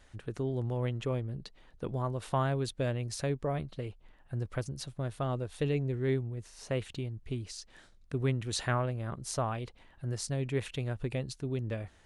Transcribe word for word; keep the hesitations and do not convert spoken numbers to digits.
and with all the more enjoyment that while the fire was burning so brightly, and the presence of my father filling the room with safety and peace, the wind was howling outside, and the snow drifting up against the window.